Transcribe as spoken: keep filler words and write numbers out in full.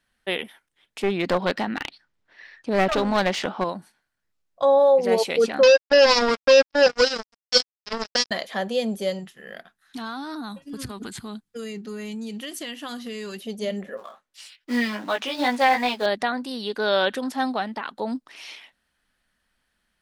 对，之余都会干嘛呀？就在周末的时候。哦，我在学校。我周末我周末我有我在奶茶店兼职。啊，不错不错。对对，你之前上学有去兼职吗？嗯，我之前在那个当地一个中餐馆打工。